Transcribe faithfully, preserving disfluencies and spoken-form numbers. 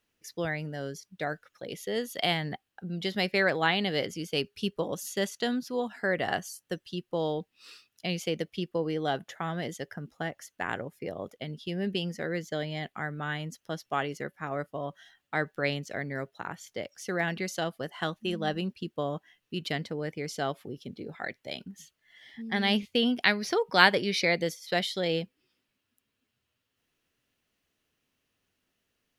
exploring those dark places. And just my favorite line of it is you say, people, systems will hurt us. The people, and you say, the people we love. Trauma is a complex battlefield, and human beings are resilient. Our minds plus bodies are powerful. Our brains are neuroplastic. Surround yourself with healthy, mm-hmm. loving people. Be gentle with yourself. We can do hard things. Mm-hmm. And I think I'm so glad that you shared this, especially